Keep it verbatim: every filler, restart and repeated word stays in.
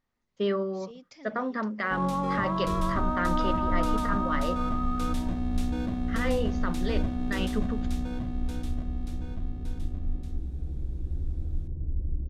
ฟิลจะต้องทำตาม target ทำตาม เค พี ไอ ที่ตั้งไว้ให้สำเร็จในทุกๆ